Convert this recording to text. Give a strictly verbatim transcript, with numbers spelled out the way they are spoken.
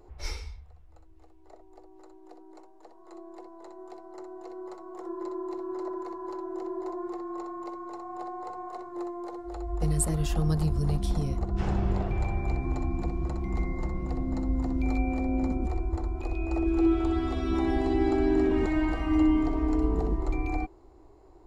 به نظر شما دیوونه کیه؟